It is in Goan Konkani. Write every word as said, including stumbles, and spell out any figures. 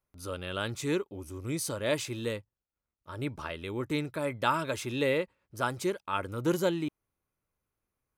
जनेलांचेर अजूनय सरे आशिल्ले, आनी भायले वटेन कांय डाग आशिल्ले जांचेर आडनदर जाल्ली.